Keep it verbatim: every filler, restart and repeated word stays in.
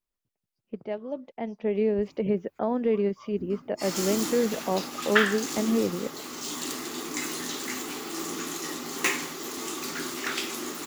He developed and produced his own radio series, The Adventures of Ozzie and Harriet.